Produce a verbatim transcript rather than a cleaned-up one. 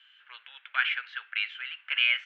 produto baixando seu preço, ele cresce